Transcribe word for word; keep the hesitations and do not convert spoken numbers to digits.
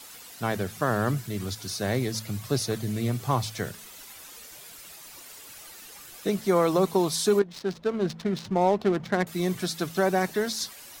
Neither firm, needless to say, is complicit in the imposture. Think your local sewage system is too small to attract the interest of threat actors?